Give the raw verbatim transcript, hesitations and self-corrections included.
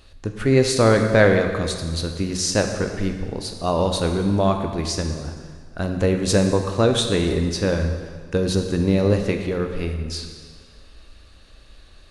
The prehistoric burial customs of these separate peoples are also remarkably similar, and they resemble closely in turn those of the Neolithic Europeans.